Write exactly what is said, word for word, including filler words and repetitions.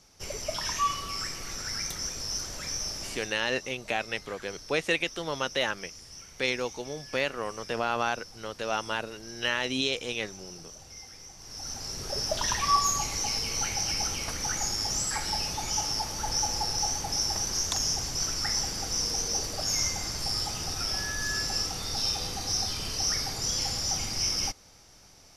En carne propia. Puede ser que tu mamá te ame, pero como un perro no te va a amar, no te va a amar nadie en el mundo.